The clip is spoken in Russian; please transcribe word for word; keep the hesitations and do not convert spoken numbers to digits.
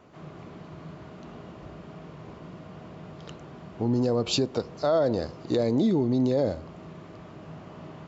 У меня вообще-то Аня, и они у меня.